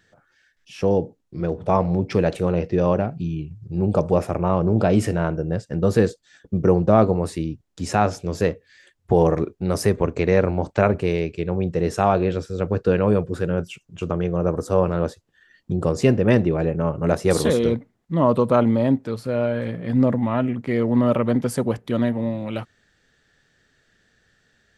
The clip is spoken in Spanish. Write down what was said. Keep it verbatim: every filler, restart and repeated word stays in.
Yo me gustaba mucho la chica con la que estoy ahora y nunca pude hacer nada, o nunca hice nada, ¿entendés? Entonces me preguntaba como si quizás, no sé, por, no sé, por querer mostrar que, que no me interesaba que ella se haya puesto de novio, me puse de novio yo, yo también con otra persona, algo así. Inconscientemente, igual, ¿eh? No, no lo hacía a propósito. Sí, no, totalmente. O sea, es, es normal que uno de repente se cuestione como las